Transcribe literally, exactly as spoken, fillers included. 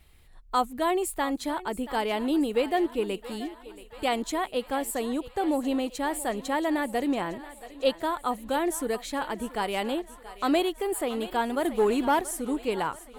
अफगाणिस्तानच्या अधिकाऱ्यांनी निवेदन केले की, त्यांच्या एका संयुक्त मोहिमेच्या संचालनादरम्यान एका अफगाण सुरक्षा अधिकाऱ्याने अमेरिकन सैनिकांवर गोळीबार सुरू केला.